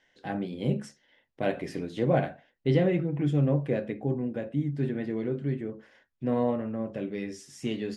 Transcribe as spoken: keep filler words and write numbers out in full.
a mi ex para que se los llevara. Ella me dijo incluso, no, quédate con un gatito, yo me llevo el otro y yo, no, no, no, tal vez si ellos